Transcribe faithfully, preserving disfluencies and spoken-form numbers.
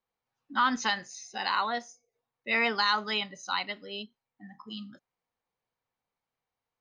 "Nonsense," said Alice, very loudly and decidedly, and the Queen was